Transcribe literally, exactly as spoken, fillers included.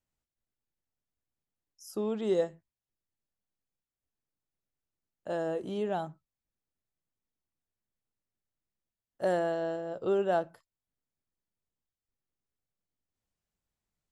Suriye, e, İran, e, Irak,